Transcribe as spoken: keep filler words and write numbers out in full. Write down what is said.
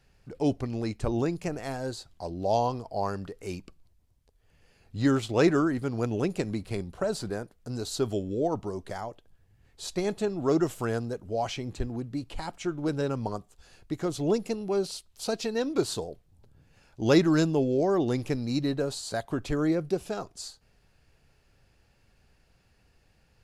openly to Lincoln as a long-armed ape. Years later, even when Lincoln became president and the Civil War broke out, Stanton wrote a friend that Washington would be captured within a month because Lincoln was such an imbecile. Later in the war, Lincoln needed a Secretary of Defense.